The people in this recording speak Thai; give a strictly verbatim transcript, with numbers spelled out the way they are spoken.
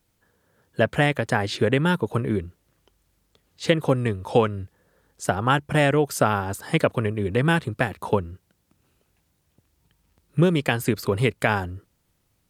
และแพร่กระจายเชื้อได้มากกว่าคนอื่นเช่นคนหนึ่งคนสามารถแพร่โรคซาร์สให้กับคนอื่นๆได้มากถึงแปดคนเมื่อมีการสืบสวนเหตุการณ์